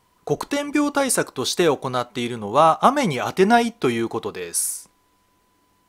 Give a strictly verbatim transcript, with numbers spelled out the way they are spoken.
黒点病対策として行っているのは雨に当てないということです。